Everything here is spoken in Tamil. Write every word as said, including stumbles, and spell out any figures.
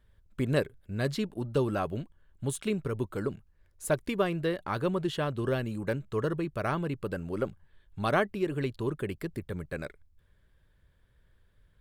பின்னர் நஜிப் உத் தௌலாவும் முஸ்லிம் பிரபுக்களும் சக்திவாய்ந்த அகமது ஷா துர்ரானியுடன் தொடர்பை பராமரிப்பதன் மூலம் மராட்டியர்களை தோற்கடிக்க திட்டமிட்டனர்.